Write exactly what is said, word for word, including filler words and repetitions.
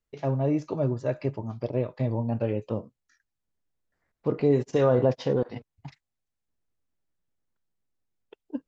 a una disco me gusta que pongan perreo, que me pongan reggaetón, porque se baila chévere.